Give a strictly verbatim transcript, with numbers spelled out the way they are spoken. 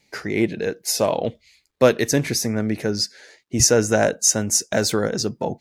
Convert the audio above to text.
created it. So, but it's interesting then because he says that since Ezra is a Bo